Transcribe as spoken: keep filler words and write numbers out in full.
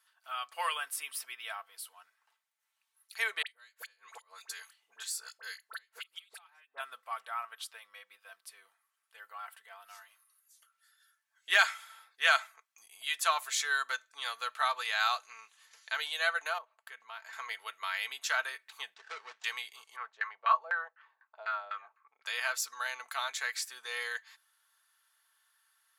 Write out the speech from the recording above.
Uh, Portland seems to be the obvious one. He would be a great fit in Portland, too. Just a, a great fit. If Utah had done the Bogdanovich thing, maybe them, too. They were going after Gallinari. Yeah, yeah. Utah for sure, but, you know, they're probably out. And, I mean, you never know. Could my, I mean, would Miami try to you know, do it with Jimmy, you know, Jimmy Butler? Um, they have some random contracts through there.